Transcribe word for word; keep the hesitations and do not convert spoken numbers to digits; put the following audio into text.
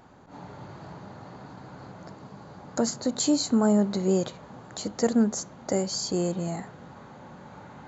постучись в мою дверь четырнадцатая серия